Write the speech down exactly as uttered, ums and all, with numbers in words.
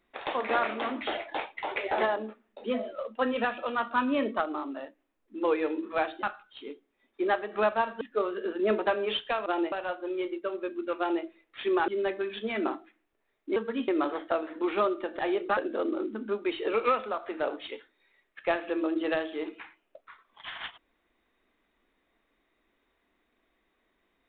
ogarnąć ten, więc, ponieważ ona pamięta mamę, moją właśnie babcię. I nawet była bardzo, z nią, bo tam mieszkała, dwa razy mieli dom wybudowany przy mamie, innego już nie ma. Nie, nie ma, został zburzony, a jeba, no, no, byłby się, rozlatywał się w każdym bądź razie.